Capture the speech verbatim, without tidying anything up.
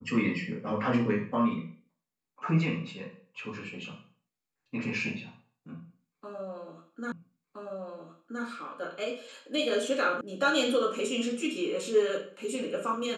就业区，然后他就会帮你推荐一些求职学校，你可以试一下。嗯。哦，那哦，那好的，哎，那个学长，你当年做的培训是具体是培训哪个方面